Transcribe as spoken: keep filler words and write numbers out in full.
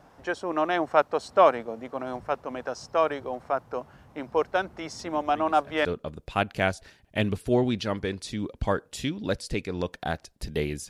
Gesù non è un fatto storico, dicono è un fatto metastorico, un fatto importantissimo, ma non avviene. Of the podcast. And before we jump into part two, let's take a look at today's